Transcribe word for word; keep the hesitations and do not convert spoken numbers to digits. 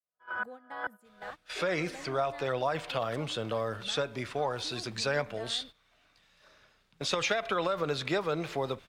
faith throughout their lifetimes and are set before us as examples. And so chapter eleven is given for the